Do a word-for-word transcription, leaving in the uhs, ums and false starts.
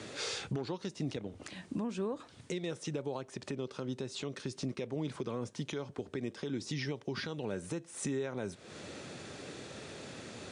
Bonjour Christine Cabon. Bonjour. Et merci d'avoir accepté notre invitation. Christine Cabon, il faudra un sticker pour pénétrer le six juin prochain dans la Z C R, la